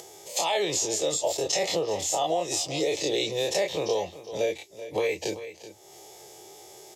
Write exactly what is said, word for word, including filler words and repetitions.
firing systems of the Technodrome. Someone is reactivating the Technodrome. Like, wait, the,